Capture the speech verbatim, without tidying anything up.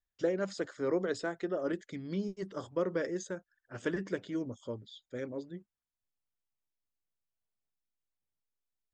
تلاقي نفسك في ربع ساعة كده قريت كمية أخبار بائسة قفلت لك يومك خالص. فاهم قصدي؟